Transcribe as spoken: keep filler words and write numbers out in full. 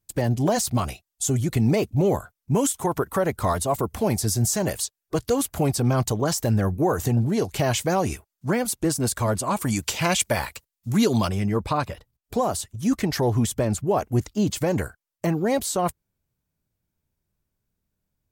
spend less money so you can make more. Most corporate credit cards offer points as incentives, but those points amount to less than their worth in real cash value. Ramps Business Cards offer you cash back, real money in your pocket. Plus, you control who spends what with each vendor. And Ramps software